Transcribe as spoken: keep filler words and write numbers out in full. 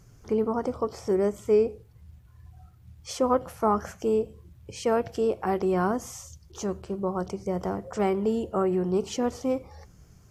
के लिए बहुत ही खूबसूरत से शॉर्ट फ्रॉक्स के शर्ट के आइडियाज़ जो कि बहुत ही ज़्यादा ट्रेंडी और यूनिक शर्ट्स हैं।